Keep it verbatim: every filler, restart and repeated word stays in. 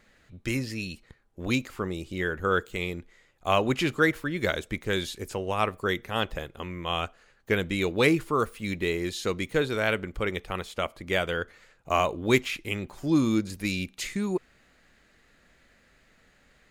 busy week for me here at Hurricane, uh, which is great for you guys because it's a lot of great content. I'm uh, going to be away for a few days, so because of that, I've been putting a ton of stuff together, uh, which includes the two